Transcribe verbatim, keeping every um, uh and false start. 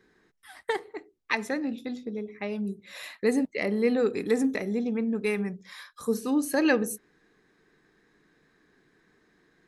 عشان الفلفل الحامي لازم تقلله، لازم تقللي منه جامد، خصوصا لو بس.